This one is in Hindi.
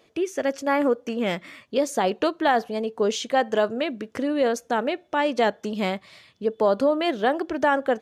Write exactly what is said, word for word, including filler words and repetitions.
संरचनाएं होती हैं। यह साइटोप्लाज्म यानी कोशिका द्रव में बिखरी हुई अवस्था में पाई जाती हैं। ये पौधों में रंग प्रदान करती